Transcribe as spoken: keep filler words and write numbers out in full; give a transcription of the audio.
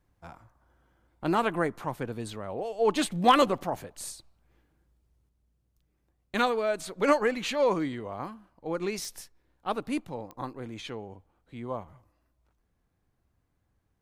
uh, another great prophet of Israel, or, or just one of the prophets. In other words, we're not really sure who you are, or at least other people aren't really sure who you are.